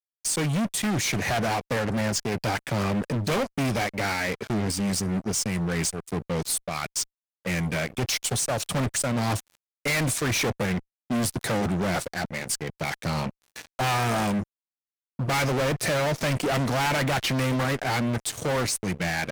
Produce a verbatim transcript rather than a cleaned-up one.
So you too should head out there to manscaped dot com and don't be that guy who is using the same razor for both spots. And uh, get yourself twenty percent off and free shipping. Use the code R E F at manscaped dot com. Um, by the way, Terrell, thank you. I'm glad I got your name right. I'm notoriously bad